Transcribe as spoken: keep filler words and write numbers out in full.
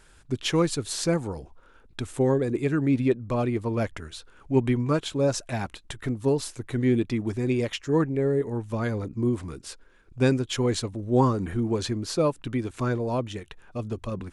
The choice of several to form an intermediate body of electors will be much less apt to convulse the community with any extraordinary or violent movements than the choice of one who was himself to be the final object of the public